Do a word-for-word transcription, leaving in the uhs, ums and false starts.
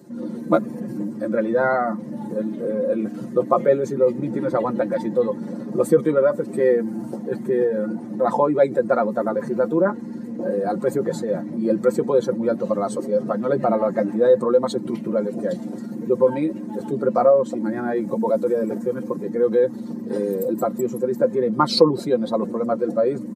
Bueno, en realidad el, el, los papeles y los mítines aguantan casi todo. Lo cierto y verdad es que, es que Rajoy va a intentar agotar la legislatura eh, al precio que sea, y el precio puede ser muy alto para la sociedad española y para la cantidad de problemas estructurales que hay. Yo por mí estoy preparado si mañana hay convocatoria de elecciones, porque creo que eh, el Partido Socialista tiene más soluciones a los problemas del país